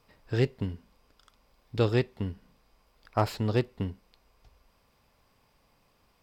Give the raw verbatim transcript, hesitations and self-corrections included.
Ritten, der Ritten, Affen ritten.